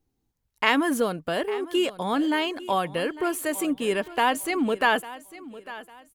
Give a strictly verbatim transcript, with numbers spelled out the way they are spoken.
Amazon پر ان کی on line order processing کی رفتار سے متاثر